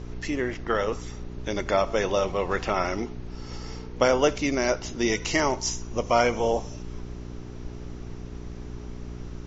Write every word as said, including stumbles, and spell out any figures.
Peter's growth in agape love over time by looking at the accounts the Bible